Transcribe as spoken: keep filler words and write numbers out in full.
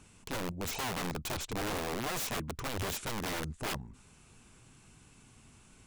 King was holding the testimonial loosely between his finger and thumb.